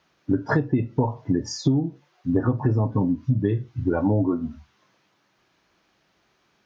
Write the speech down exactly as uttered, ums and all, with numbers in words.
Le traité porte les sceaux des représentants du Tibet et de la Mongolie.